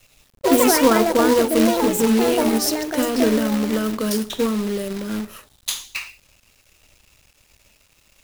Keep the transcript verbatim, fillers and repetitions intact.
Yesu wa kwanza kumhudumia hospitali la Mulago alikuwa mlemavu.